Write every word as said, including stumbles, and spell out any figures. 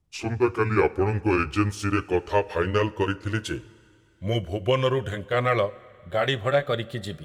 ଆସନ୍ତା କାଲି ଆପଣଙ୍କ ଏଜେନ୍ସିରେ କଥା ଫାଇନାଲ କରିଥିଲି ଯେ ମୁଁ ଭୁବନରୁ ଢେଙ୍କାନାଳ ଗାଡ଼ି ଭଡ଼ା କରିକି ଯିବି।